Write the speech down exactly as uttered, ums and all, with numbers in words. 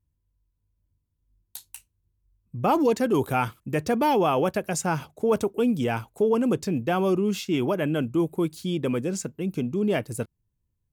Babu wata doka da ta ba wa wata ƙasa ko wata ƙungiya ko wani mutum damar rushe waɗannan dokoki da Majalisar Ɗinkin Duniya ta zartar.